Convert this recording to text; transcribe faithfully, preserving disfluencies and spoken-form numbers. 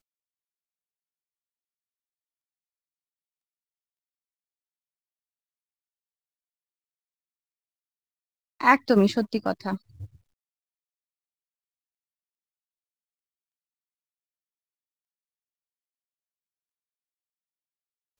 একদমই সত্যি কথা।